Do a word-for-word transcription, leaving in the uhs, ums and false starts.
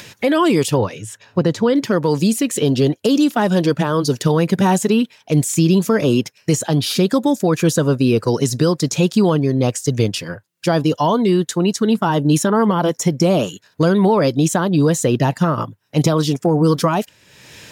and all your toys. With a twin-turbo V six engine, eighty-five hundred pounds of towing capacity, and seating for eight, this unshakable fortress of a vehicle is built to take you on your next adventure. Drive the all-new twenty twenty-five Nissan Armada today. Learn more at Nissan U S A dot com. Intelligent four-wheel drive